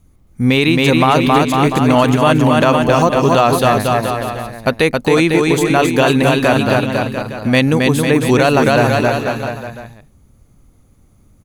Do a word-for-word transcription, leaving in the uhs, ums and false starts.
ਮੇਰੀ ਜਮਾਤ ਵਿੱਚ ਇੱਕ ਨੌਜਵਾਨ ਮੁੰਡਾ ਬਹੁਤ ਉਦਾਸ ਹੈ ਅਤੇ ਕੋਈ ਵੀ ਉਸ ਨਾਲ ਗੱਲ ਨਹੀਂ ਕਰਦਾ। ਮੈਨੂੰ ਉਸ ਲਈ ਬੁਰਾ ਲੱਗਦਾ ਹੈ।